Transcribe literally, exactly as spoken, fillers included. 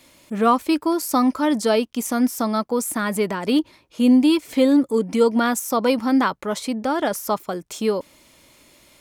रफीको शङ्कर जयकिसनसँगको साझेदारी हिन्दी फिल्म उद्योगमा सबैभन्दा प्रसिद्ध र सफल थियो।